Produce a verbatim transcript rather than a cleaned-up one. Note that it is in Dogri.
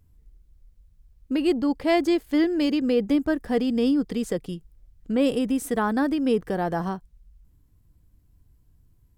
मिगी दुख ऐ जे फिल्म मेरी मेदें पर खरी नेईं उतरी सकी। में एह्दी सराह्ना दी मेद करा दा हा।